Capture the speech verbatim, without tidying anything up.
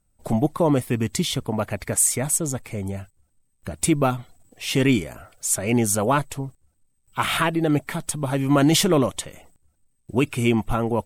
Kumbuka wamethibitisha kwamba katika siasa za Kenya, katiba, sheria, saini za watu, ahadi na mikataba havimaanishi lolote. Wiki hii mpango wa